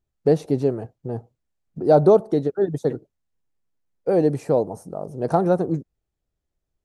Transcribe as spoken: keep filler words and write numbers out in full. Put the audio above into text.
Beş gece mi? Ne? Ya dört gece öyle bir şey. Öyle bir şey olması lazım. Ya kanka zaten